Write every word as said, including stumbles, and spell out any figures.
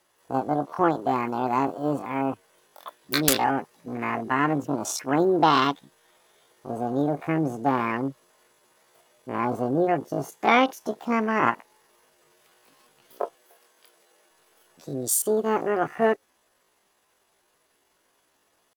that little point down there, that is our needle. Now the bobbin's going to swing back as the needle comes down. Now as the needle just starts to come up, can you see that little hook?